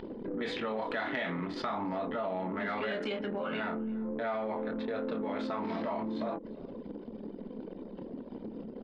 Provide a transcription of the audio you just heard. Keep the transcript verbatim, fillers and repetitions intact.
Vi skulle åka hem samma dag. Men jag skulle till Göteborg. Ja, jag åker till Göteborg samma dag. Så att